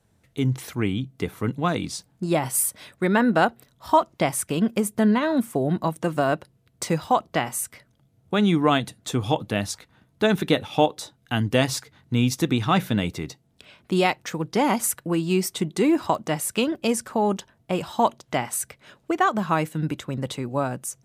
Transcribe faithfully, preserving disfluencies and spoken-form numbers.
in three different ways. Yes. Remember, hot desking is the noun form of the verb to hot desk. When you write to hot desk, don't forget hot and desk needs to be hyphenated. The actual desk we use to do hot desking is called a hot desk, without the hyphen between the two words.